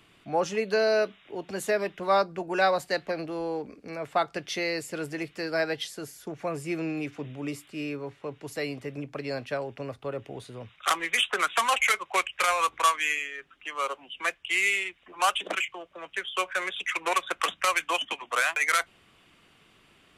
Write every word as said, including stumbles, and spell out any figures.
Може ли да отнесеме това до голяма степен до факта, че се разделихте най-вече с офанзивни футболисти в последните дни преди началото на втория полусезон? Ами вижте, не съм аз човека, който трябва да прави такива равносметки. Матчът срещу Локомотив София, мисля, че отбора се представи доста добре. Играх